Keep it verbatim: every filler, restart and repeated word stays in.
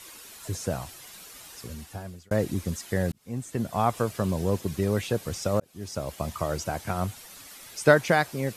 to sell. So when the time is right, you can secure an instant offer from a local dealership or sell it yourself on cars dot com. Start tracking your